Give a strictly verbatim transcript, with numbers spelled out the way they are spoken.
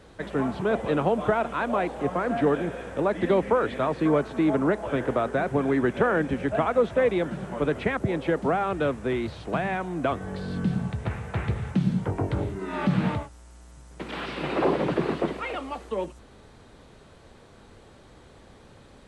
Braxton Smith in a home crowd. I might, if I'm Jordan, elect to go first. I'll see what Steve and Rick think about that when we return to Chicago Stadium for the championship round of the Slam Dunks. I must throw